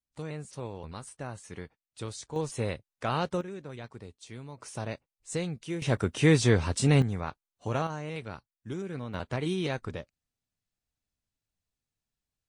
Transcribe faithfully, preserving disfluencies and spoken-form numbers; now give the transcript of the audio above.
ト演奏をマスターする女子高生ガートルード役で注目され、せんきゅうひゃくきゅうじゅうはちねんにはホラー映画ルールのナタリー役で